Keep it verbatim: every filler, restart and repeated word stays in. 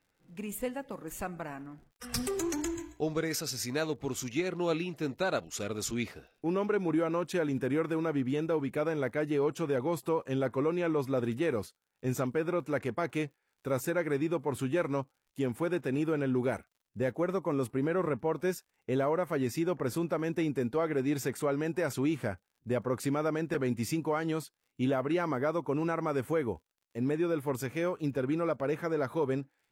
Griselda Torres Zambrano. Hombre es asesinado por su yerno al intentar abusar de su hija. Un hombre murió anoche al interior de una vivienda ubicada en la calle ocho de agosto, en la colonia Los Ladrilleros, en San Pedro Tlaquepaque, tras ser agredido por su yerno, quien fue detenido en el lugar. De acuerdo con los primeros reportes, el ahora fallecido presuntamente intentó agredir sexualmente a su hija, de aproximadamente veinticinco años, y la habría amagado con un arma de fuego. En medio del forcejeo intervino la pareja de la joven,